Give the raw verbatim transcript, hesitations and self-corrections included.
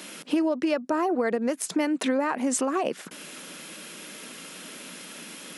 He will be a byword amidst men throughout his life.